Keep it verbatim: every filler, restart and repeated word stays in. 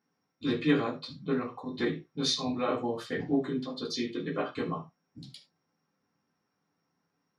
Les pirates, de leur côté, ne semblent avoir fait aucune tentative de débarquement.